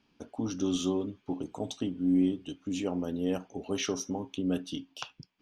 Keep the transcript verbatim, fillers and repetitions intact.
La couche d'ozone pourrait contribuer de plusieurs manières au réchauffement climatique.